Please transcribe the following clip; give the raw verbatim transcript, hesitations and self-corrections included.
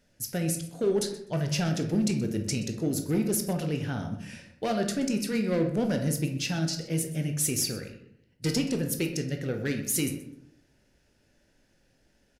is faced court on a charge of wounding with intent to cause grievous bodily harm, while a twenty-three-year-old woman has been charged as an accessory. Detective Inspector Nicola Reeves says